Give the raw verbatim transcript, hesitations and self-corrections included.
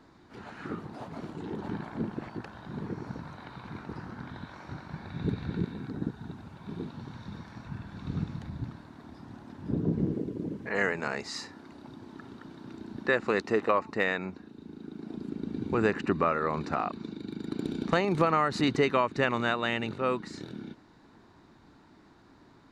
Very nice. Definitely a takeoff ten with extra butter on top. Plain Fun R C takeoff ten on that landing, folks.